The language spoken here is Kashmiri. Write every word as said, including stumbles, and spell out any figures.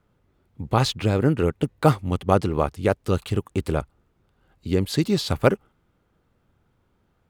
بس ڈرایورن رٔٹ نہٕ کانٛہہ متبادل وتھ یا تٲخیرُک اطلاع، ییٚمہ سۭتۍ یہ سفر